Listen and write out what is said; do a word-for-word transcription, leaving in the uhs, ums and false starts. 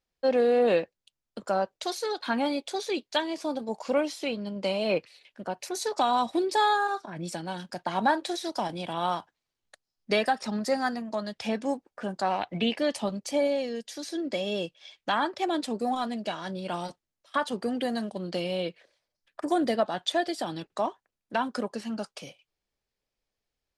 를 그러니까 투수 당연히 투수 입장에서는 뭐 그럴 수 있는데 그러니까 투수가 혼자가 아니잖아. 그러니까 나만 투수가 아니라 내가 경쟁하는 거는 대부 그러니까 리그 전체의 투수인데 나한테만 적용하는 게 아니라 다 적용되는 건데 그건 내가 맞춰야 되지 않을까? 난 그렇게 생각해.